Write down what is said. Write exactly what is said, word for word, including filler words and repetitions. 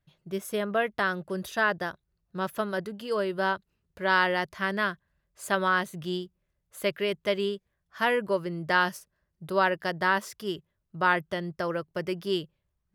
December ꯇꯥꯡ ꯀꯨꯟꯊ꯭ꯔꯥꯗ ꯃꯐꯝ ꯑꯗꯨꯒꯤ ꯑꯣꯏꯕ ꯄ꯭ꯔꯥꯔꯊꯅꯥ ꯁꯃꯥꯖꯒꯤ ꯁꯦꯀ꯭ꯔꯦꯇꯔꯤ ꯍꯔꯒꯣꯕꯤꯟ ꯗꯥꯁ ꯗ꯭ꯋꯥꯔꯀꯗꯥꯁꯀꯤ ꯕꯥꯔꯇꯟ ꯇꯧꯔꯛꯄꯗꯒꯤ